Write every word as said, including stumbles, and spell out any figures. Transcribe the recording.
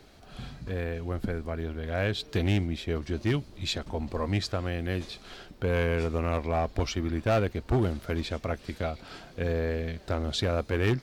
Eh, ho hem fet diverses vegades, tenim aquest objectiu i aquest compromís també en ells per donar la possibilitat de que puguen fer aquesta pràctica eh, tan ansiada per ell,